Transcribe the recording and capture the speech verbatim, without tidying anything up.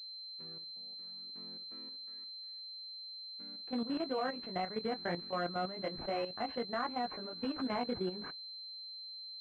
Can we adore each and every difference for a moment and say, I should not have some of these magazines?